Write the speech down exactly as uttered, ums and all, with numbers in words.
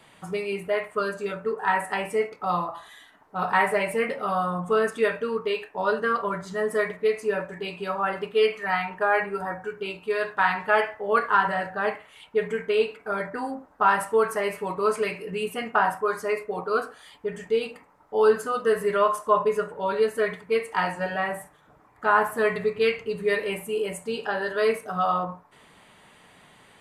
is that first you have to, as I said, uh, uh, as I said, uh, first you have to take all the original certificates. You have to take your hall ticket, rank card. You have to take your PAN card or Aadhaar card. You have to take uh, two passport size photos, like recent passport size photos. You have to take also the Xerox copies of all your certificates, as well as caste certificate if you are S C, S T. Otherwise, uh,